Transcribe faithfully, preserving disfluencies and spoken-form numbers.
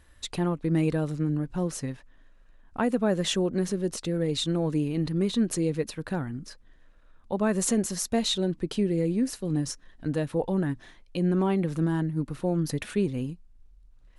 which cannot be made other than repulsive, either by the shortness of its duration or the intermittency of its recurrence, or by the sense of special and peculiar usefulness, and therefore honour, in the mind of the man who performs it freely.